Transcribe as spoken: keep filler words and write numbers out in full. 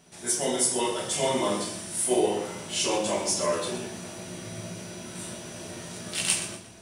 This poem is called Atonement for Sean Thomas Doherty.